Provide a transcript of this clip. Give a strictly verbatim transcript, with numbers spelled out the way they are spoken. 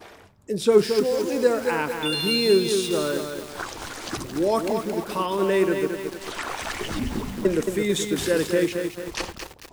And so shortly thereafter, he is uh, walking through the colonnade of the, in the feast of dedication.